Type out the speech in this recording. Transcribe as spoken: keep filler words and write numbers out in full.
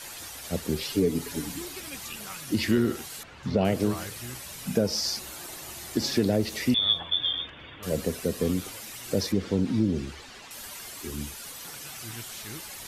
hat mich hergetrieben. Ich will sagen, das ist vielleicht viel, Herr Doktor Dent, dass wir von Ihnen, dem